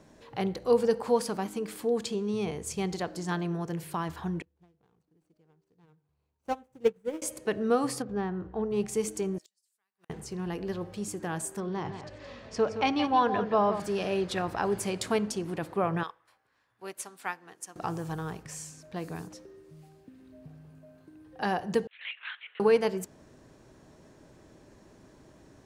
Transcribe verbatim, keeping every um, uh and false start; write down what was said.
And over the course of, I think, fourteen years, he ended up designing more than five hundred playgrounds for the city of Amsterdam. Some still exist, but most of them only exist in fragments, you know, like little pieces that are still left. So, so anyone above the age of, I would say, twenty would have grown up with some fragments of Aldo van Eyck's playground. Uh, the, the way that it's